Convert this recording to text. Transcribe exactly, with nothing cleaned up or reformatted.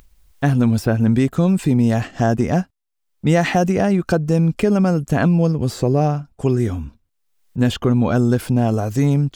أهلا وسهلا بكم في مياه هادئة. مياه هادئة يقدم كلمة للتأمل والصلاة كل يوم. نشكر مؤلفنا العظيم